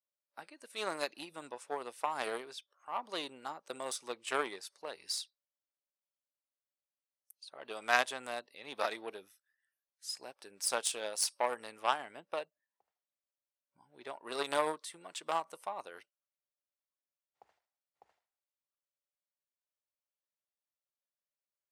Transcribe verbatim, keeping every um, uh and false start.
I get the feeling that even before the fire, it was probably not the most luxurious place. It's hard to imagine that anybody would have slept in such a Spartan environment, but well, we don't really know too much about the father.